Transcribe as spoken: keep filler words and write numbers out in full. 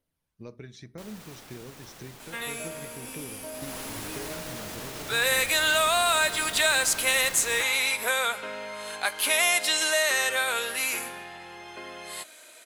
La principale indústria del districte és l'agricultura i frontera nombrosa. Begging Lord, you just can't take her. I can't just let her leave.